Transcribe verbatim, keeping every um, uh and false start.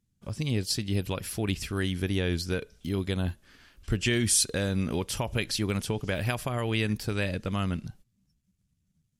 I think you had said you had like forty-three videos that you were going to produce and or topics you're going to talk about. How far are we into that at the moment?